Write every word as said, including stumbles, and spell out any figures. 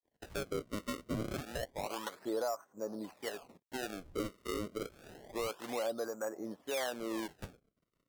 الاختراق من المعاملة مع الإنسان